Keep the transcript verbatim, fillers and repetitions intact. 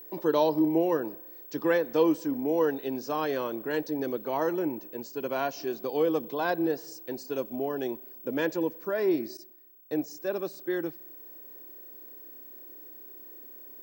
comfort all who mourn, to grant those who mourn in Zion, granting them a garland instead of ashes, the oil of gladness instead of mourning, the mantle of praise instead of a spirit of